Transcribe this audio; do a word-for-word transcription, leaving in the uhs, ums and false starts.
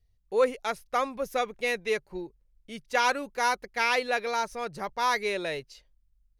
ओहि स्तम्भसभकेँ देखू। ई चारूकात काई लगलासँ झँपा गेल अछि।